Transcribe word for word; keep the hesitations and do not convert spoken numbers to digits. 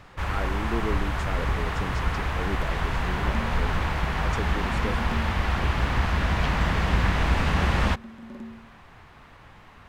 I literally try to pay attention to everybody that's doing it. I take little steps.